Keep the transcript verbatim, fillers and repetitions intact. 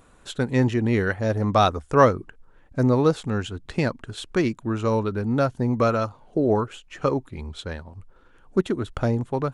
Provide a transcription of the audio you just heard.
An engineer had him by the throat, and the listener's attempt to speak resulted in nothing but a hoarse, choking sound, which it was painful to